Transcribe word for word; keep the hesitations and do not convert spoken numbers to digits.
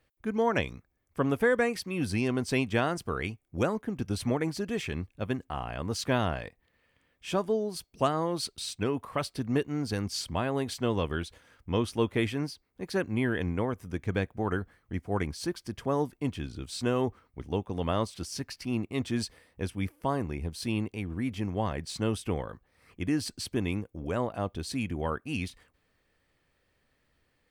Good morning. From the Fairbanks Museum in Saint Johnsbury, welcome to this morning's edition of An Eye on the Sky. Shovels, plows, snow-crusted mittens, and smiling snow lovers, most locations, except near and north of the Quebec border, reporting six to twelve inches of snow, with local amounts to sixteen inches, as we finally have seen a region-wide snowstorm. It is spinning well out to sea to our east,